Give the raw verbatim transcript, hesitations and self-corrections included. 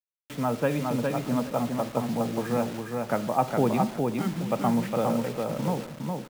назовите, назовите, мы, скажем так, мы уже как бы отходим, отходим, потому что, ну, ну,